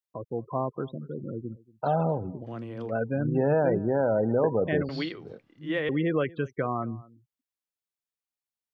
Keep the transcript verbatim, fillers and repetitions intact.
Puzzle Pop or something. Like in oh, twenty eleven. Yeah, yeah, I know about and this. And we, yeah, we had like just gone